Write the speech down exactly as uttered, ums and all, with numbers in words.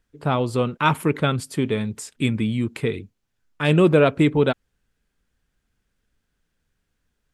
thousand African students in the U K. I know there are people that